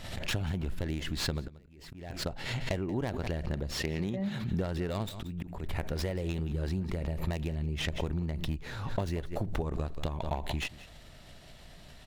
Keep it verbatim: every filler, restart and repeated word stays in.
családja felé is vissza, meg az egész világ. Szóval erről órákat lehetne beszélni, de azért azt tudjuk, hogy hát az elején ugye az internet megjelenésekor mindenki azért kuporgatta a kis